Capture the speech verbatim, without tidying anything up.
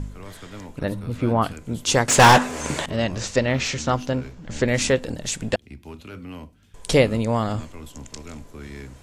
Then if you want, check that, and then just finish or something, or finish it, and then it should be done. Okay, then you wanna